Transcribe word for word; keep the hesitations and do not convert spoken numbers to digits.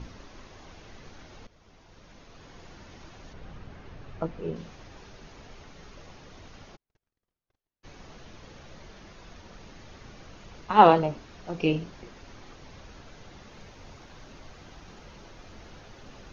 Okay. Ah, vale. Ok.